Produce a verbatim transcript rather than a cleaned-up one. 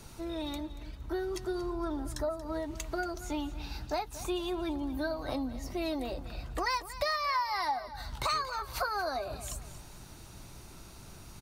Go, go, let's go and bossy. Let's see when you go and you spin it. Let's go! Power push!